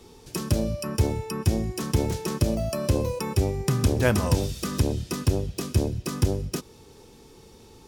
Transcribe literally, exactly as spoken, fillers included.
Demo.